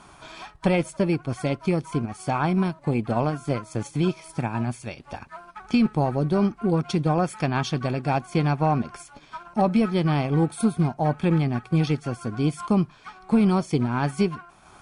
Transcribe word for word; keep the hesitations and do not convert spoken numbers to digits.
predstavi posetiocima sajma koji dolaze sa svih strana sveta. Tim povodom, uoči dolaska naše delegacije na Vomex, objavljena je luksuzno opremljena knjižica sa diskom koji nosi naziv